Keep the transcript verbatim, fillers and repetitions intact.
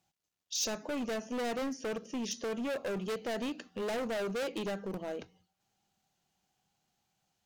Sako idazlearen zortzi istorio horietarik lau daude irakurgai.